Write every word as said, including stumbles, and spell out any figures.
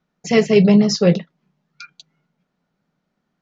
Cesar y Venezuela.